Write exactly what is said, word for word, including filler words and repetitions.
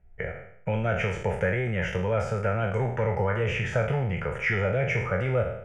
Он начал с повторения, что была создана группа руководящих сотрудников, в чью задачу входило